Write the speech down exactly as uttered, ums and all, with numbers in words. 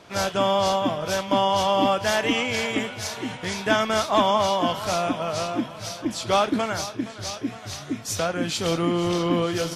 نداره مادری این دم آخر چیکار کنم سر شروع